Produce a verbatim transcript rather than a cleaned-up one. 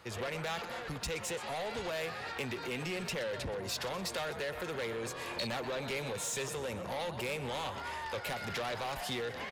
His running back, who takes it all the way into Indian territory. Strong start there for the Raiders, and that run game was sizzling all game long. They'll cap the drive off here